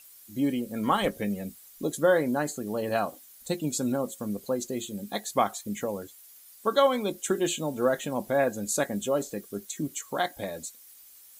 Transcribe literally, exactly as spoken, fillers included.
Beauty, in my opinion, looks very nicely laid out, taking some notes from the PlayStation and Xbox controllers, forgoing the traditional directional pads and second joystick for two trackpads.